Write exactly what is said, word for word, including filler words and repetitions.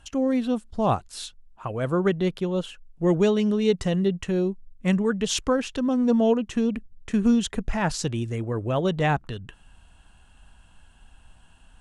Stories of plots, however ridiculous, were willingly attended to, and were dispersed among the multitude to whose capacity they were well adapted.